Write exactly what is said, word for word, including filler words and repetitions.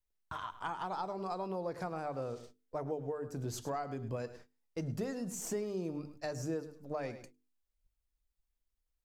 I, I, I don't know. I don't know like kind of how to like what word to describe it, but it didn't seem as if like